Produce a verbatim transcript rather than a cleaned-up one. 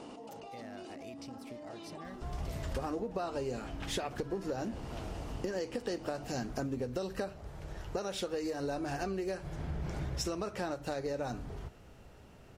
waxaan ugu baaqayaa shacabka Puntland in ay ka qayb qaataan amniga dalka lana shaqeeyaan laamaha amniga isla markaana taageeraan